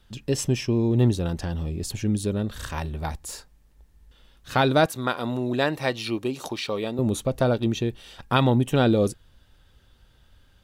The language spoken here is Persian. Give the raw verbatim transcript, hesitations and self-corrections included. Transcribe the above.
اسمشو نمیذارن تنهایی، اسمشو میذارن خلوت. خلوت معمولاً تجربه خوشایند و مثبت تلقی میشه، اما میتونه لحاظ